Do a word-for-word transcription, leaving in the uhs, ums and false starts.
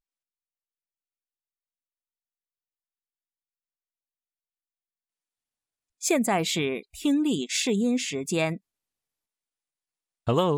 现在是听力试音时间。Hello,